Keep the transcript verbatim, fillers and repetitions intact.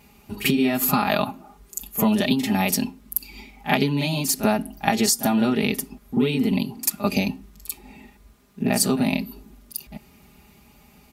P D F file from the internet. I didn't mean it, but I just downloaded it recently. Okay, let's open it.